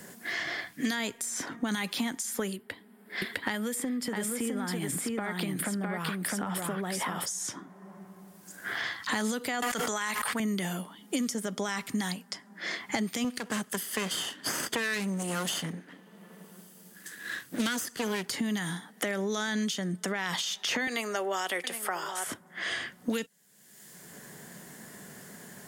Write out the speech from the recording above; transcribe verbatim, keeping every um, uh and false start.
Nights when I can't sleep, I listen to the I sea lions barking from the rocks off the lighthouse. I look out the black window into the black night and think about the fish stirring the ocean. Muscular tuna, their lunge and thrash, churning the water to froth, whip